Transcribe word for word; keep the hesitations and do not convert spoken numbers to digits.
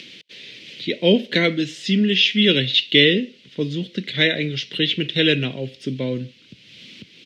Die Aufgabe ist ziemlich schwierig, gell? Versuchte Kai ein Gespräch mit Helena aufzubauen.